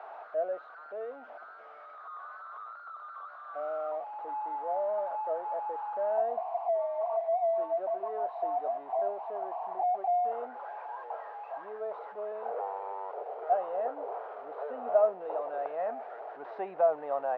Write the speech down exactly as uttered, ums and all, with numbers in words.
L S P, uh, T P Y, sorry, F S K, C W, a C W filter which can be switched in, U S B, A M, receive only on A M, receive only on A M.